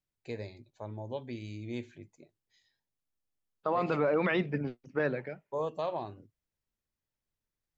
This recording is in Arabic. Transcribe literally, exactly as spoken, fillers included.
كده يعني، فالموضوع بي- بيفلت يعني. طبعا ده لكن بقى يوم عيد بالنسبه لك، ها؟ هو طبعا